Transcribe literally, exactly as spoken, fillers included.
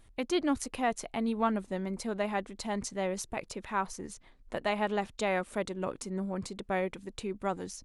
It did not occur to any one of them until they had returned to their respective houses that they had left J. Elfreda locked in the haunted abode of the two brothers.